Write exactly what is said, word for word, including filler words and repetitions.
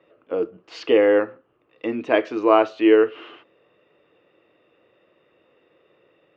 a scare in Texas last year.